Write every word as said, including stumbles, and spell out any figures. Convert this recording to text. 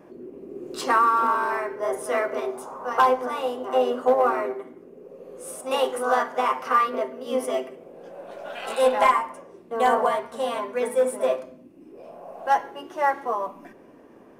Charm the serpent by playing a horn. Snakes love that kind of music. In fact, no one can resist it. But be careful.